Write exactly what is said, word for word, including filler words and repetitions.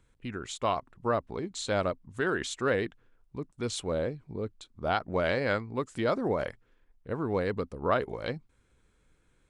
Peter stopped abruptly, sat up very straight, looked this way, looked that way, and looked the other way, every way but the right way.